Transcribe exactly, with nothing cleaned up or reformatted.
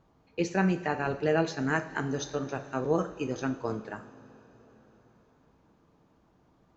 És tramitada al ple del Senat amb dos torns a favor i dos en contra.